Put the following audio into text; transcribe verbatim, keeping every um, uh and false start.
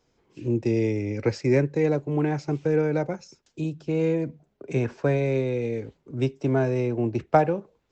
de residente de la comuna de San Pedro de la Paz y que eh, fue víctima de un disparo